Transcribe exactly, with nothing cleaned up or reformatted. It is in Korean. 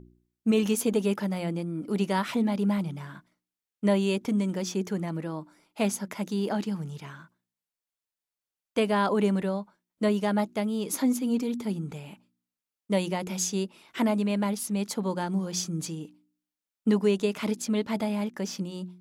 멜기세덱에 관하여는 우리가 할 말이 많으나 너희의 듣는 것이 둔함으로 해석하기 어려우니라. 때가 오래므로 너희가 마땅히 선생이 될 터인데 너희가 다시 하나님의 말씀의 초보가 무엇인지 누구에게 가르침을 받아야 할 것이니